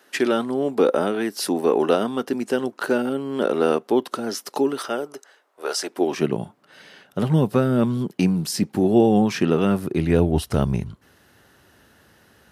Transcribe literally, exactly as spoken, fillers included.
שלנו בארץ ובעולם. אתם איתנו כאן על הפודקאסט כל אחד והסיפור שלו. אנחנו הפעם עם סיפורו של הרב אליהו רוסטמי.